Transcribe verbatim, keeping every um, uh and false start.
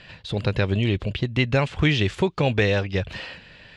sont intervenus les pompiers d'Edin, Fruges et Fauquembergues.